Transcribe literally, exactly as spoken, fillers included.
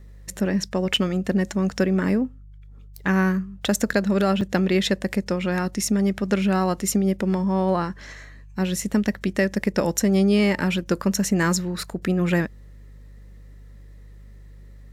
ktoré spoločnom internetovom, ktorý majú. A častokrát hovorila, že tam riešia takéto, že a ty si ma nepodržal a ty si mi nepomohol a, a že si tam tak pýtajú takéto ocenenie a že dokonca si názvú skupinu, že